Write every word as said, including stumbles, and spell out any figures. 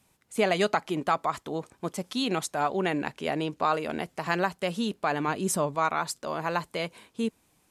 siellä jotakin tapahtuu, mutta se kiinnostaa unennäkijä niin paljon, että hän lähtee hiippailemaan isoon varastoon. Hän lähtee hiippailemaan